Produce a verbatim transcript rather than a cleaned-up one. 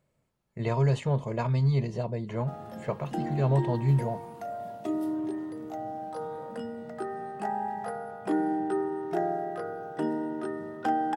Les relations entre l'Arménie et l'Azerbaïdjan furent particulièrement tendues durant